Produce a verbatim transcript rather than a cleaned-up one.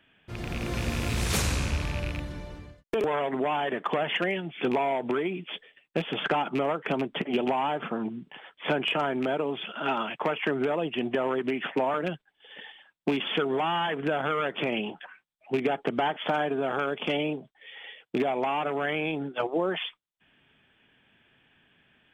Worldwide equestrians of all breeds. This is Scott Miller coming to you live from Sunshine Meadows uh, Equestrian Village in Delray Beach, Florida. We survived the hurricane. We got the backside of the hurricane. We got a lot of rain. The worst